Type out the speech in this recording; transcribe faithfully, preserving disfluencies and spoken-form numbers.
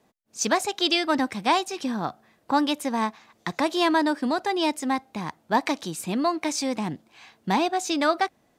柴崎龍吾の課外授業。今月は赤城山のふもとに集まった若き専門家集団、前橋農学